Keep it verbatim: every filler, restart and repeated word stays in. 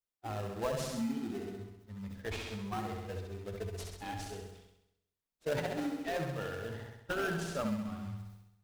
uh, what's needed in the Christian life as we look at this passage. So have you ever heard someone